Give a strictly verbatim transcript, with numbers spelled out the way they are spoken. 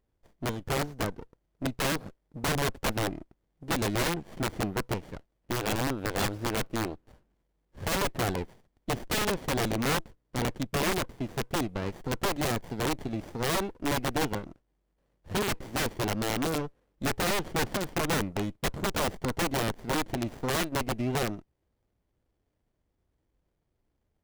מרכז דד, מתוך בין הכתבים, גיליון שלושים ותשע, איראן ורב זירתיות. חלק א', היסטוריה של אלימות על הקיפאון התפיסתי באסטרטגיה הצבאית של ישראל נגד איראן. חלק זה של המאמר יתאר שלושה שלבים בהתפתחות האסטרטגיה הצבאית של ישראל נגד איראן.